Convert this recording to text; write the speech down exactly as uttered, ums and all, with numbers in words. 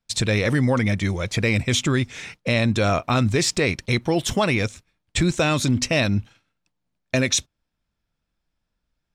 Today, every morning I do uh, Today in History. And uh, on this date, April twentieth, two thousand ten, an exp-